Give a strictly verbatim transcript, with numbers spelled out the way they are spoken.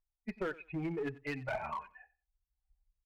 Research team is inbound.